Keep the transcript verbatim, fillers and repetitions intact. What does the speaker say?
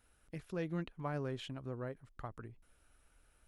a flagrant violation of the right of property.